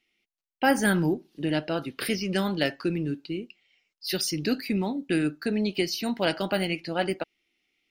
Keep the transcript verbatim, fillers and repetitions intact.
Pas un mot, de la part du président de la Communauté, sur ces documents de communication pour la campagne électorale des partis.